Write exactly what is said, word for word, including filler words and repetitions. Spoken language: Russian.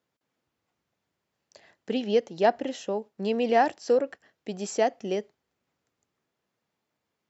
привет я пришел не миллиард сорок пятьдесят лет